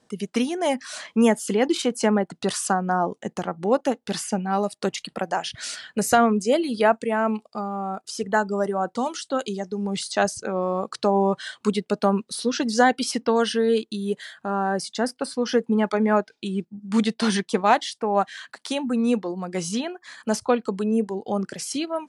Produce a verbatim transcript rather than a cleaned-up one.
витрины. Нет, следующая тема — это персонал, это работа персонала в точке продаж. На самом деле я прям э, всегда говорю о том, что, и я думаю, сейчас э, кто будет потом слушать в записи тоже, и э, сейчас кто слушает меня поймет и будет тоже кивать, что каким бы ни был магазин, насколько бы ни был он красивым,